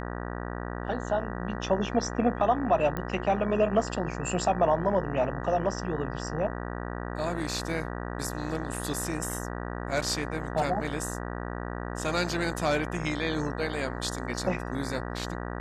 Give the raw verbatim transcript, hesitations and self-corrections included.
Hani sen bir çalışma sistemi falan mı var ya? Bu tekerlemeleri nasıl çalışıyorsun? Sen ben anlamadım yani. Bu kadar nasıl iyi olabilirsin ya? Abi işte biz bunların ustasıyız. Her şeyde mükemmeliz. Sen anca beni tarihte hileyle hurdayla yenmiştin geçen. Quiz yapmıştık.